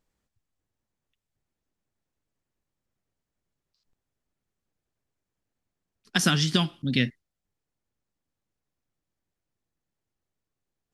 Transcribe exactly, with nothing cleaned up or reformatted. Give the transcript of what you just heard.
Ah, c'est un gitan, ok.